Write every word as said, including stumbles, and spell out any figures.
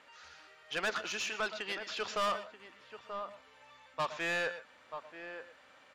Je vais mettre juste une Valkyrie sur ça. Parfait. Parfait.